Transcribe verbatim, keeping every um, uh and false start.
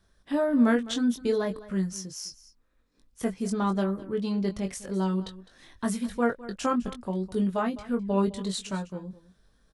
"Her merchants be like princes," said his mother, reading the text aloud, as if it were a trumpet call to invite her boy to the struggle.